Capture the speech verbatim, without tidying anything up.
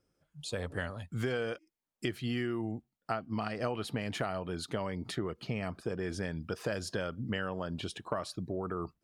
say, apparently. The if you, uh, my eldest man-child is going to a camp that is in Bethesda, Maryland, just across the border